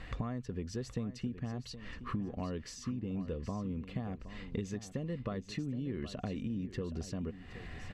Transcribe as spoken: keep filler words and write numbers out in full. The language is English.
Compliance of existing T PAPs who are exceeding the volume cap is extended by two years, that is till December.